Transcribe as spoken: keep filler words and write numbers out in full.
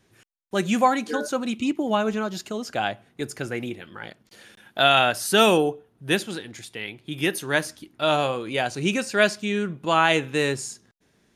Like, you've already killed so many people. Why would you not just kill this guy? It's because they need him, right? Uh, so this was interesting. He gets rescued. Oh, yeah. So he gets rescued by this